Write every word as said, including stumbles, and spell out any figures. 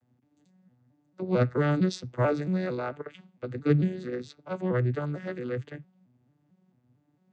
The workaround is surprisingly elaborate, but the good news is I've already done the heavy lifting.